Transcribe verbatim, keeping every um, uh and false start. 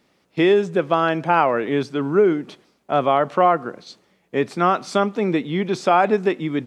His divine power is the root of our progress. It's not something that you decided that you would